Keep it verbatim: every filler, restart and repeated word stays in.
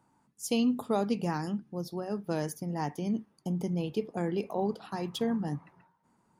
Saint Chrodegang was well versed in Latin and the native Early Old High German.